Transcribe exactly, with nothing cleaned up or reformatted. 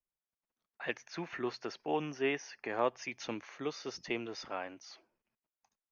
Als Zufluss des Bodensees gehört sie zum Flusssystem des Rheins.